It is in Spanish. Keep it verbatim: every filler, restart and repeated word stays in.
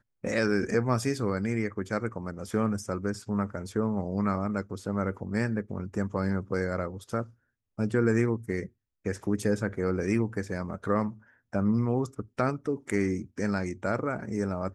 Es, es macizo venir y escuchar recomendaciones, tal vez una canción o una banda que usted me recomiende, con el tiempo a mí me puede llegar a gustar. Ah, Yo le digo que, que escuche esa que yo le digo, que se llama Chrome. También me gusta tanto que en la guitarra y en la